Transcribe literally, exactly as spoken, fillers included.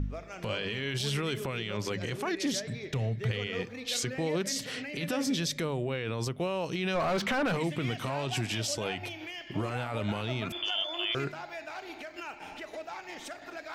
But it was just really funny. I was like, if I just don't pay it, she's like, well, it's it doesn't just go away. And I was like, well, you know, I was kind of hoping the college would just like run out of money and